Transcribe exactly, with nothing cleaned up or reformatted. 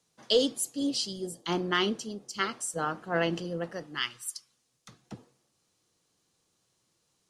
Eight species and nineteen taxa currently recognized.